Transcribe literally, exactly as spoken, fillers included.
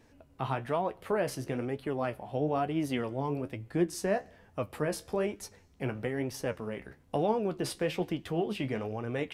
A hydraulic press is going to make your life a whole lot easier, along with a good set of press plates and a bearing separator. Along with the specialty tools, you're going to want to make